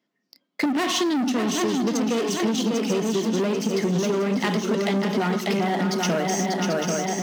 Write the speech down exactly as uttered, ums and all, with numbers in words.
Compassion and Choices litigates patients' cases related to ensuring adequate end-of-life care and choice.